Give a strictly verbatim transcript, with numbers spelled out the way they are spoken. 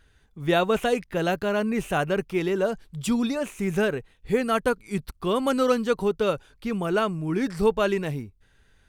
व्यावसायिक कलाकारांनी सादर केलेलं ज्युलियस सीझर हे नाटक इतकं मनोरंजक होतं की मला मुळीच झोप आली नाही.